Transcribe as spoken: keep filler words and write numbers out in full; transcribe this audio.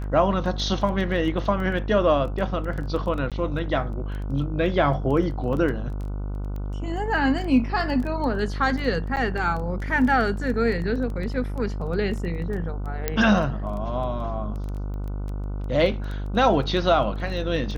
然后呢，他吃方便面，一个方便面掉到掉到那儿之后呢，说能养能养活一国的人。天哪，那你看的跟我的差距也太大，我看到的最多也就是回去复仇，类似于这种而已。哦，哎，那我其实啊，我看这些东西，其